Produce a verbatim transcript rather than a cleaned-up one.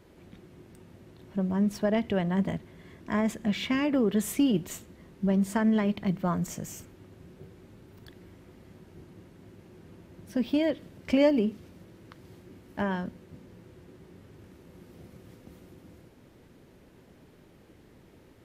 from one swara to another, as a shadow recedes when sunlight advances. So here clearly uh,